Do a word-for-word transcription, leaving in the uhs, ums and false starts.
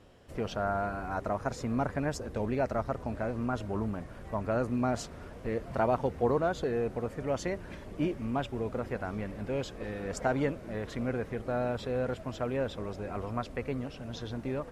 A, a trabajar sin márgenes te obliga a trabajar con cada vez más volumen, con cada vez más eh, trabajo por horas, eh, por decirlo así, y más burocracia también. Entonces eh, está bien eximir de ciertas eh, responsabilidades a los, de, a los más pequeños en ese sentido,